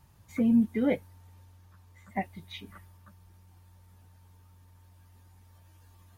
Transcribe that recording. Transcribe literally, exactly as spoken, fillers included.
"See him do it," said the chief.